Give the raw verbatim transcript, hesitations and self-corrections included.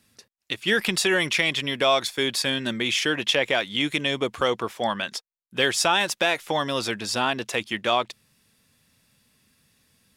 If you're considering changing your dog's food soon, then be sure to check out Eukanuba Pro Performance. Their science-backed formulas are designed to take your dog to